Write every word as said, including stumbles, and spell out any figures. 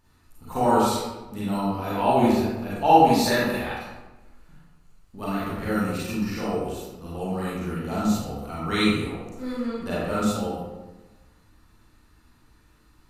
Of course, you know, I've always, I've always said that when I compare these two shows, The Lone Ranger and Gunsmoke on radio, mm-hmm. that Gunsmoke